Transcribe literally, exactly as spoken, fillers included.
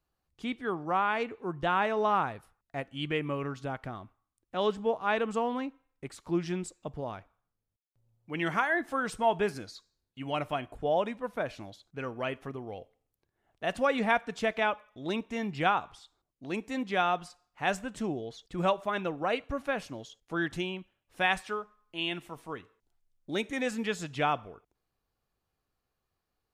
Keep your ride or die alive at ebay motors dot com. Eligible items only. Exclusions apply. When you're hiring for your small business, you want to find quality professionals that are right for the role. That's why you have to check out LinkedIn Jobs. LinkedIn Jobs has the tools to help find the right professionals for your team faster and for free. LinkedIn isn't just a job board.